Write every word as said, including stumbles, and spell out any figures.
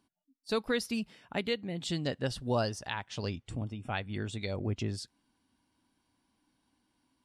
So, Christy, I did mention that this was actually twenty-five years ago, which is